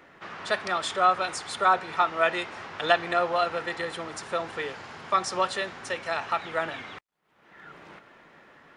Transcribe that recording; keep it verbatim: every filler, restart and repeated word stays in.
Check me out on Strava and subscribe if you haven't already, and let me know what other videos you want me to film for you. Thanks for watching, take care, happy running.